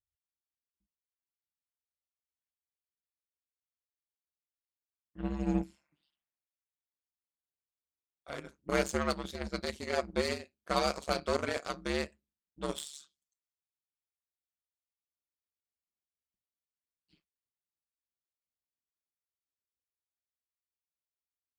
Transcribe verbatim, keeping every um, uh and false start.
Mm, a ver, voy a hacer una posición estratégica B, caba- o sea, torre a B dos.